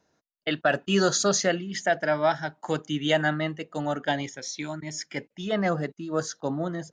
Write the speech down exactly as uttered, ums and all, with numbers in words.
El Partido Socialista trabaja cotidianamente con organizaciones que tienen objetivos comunes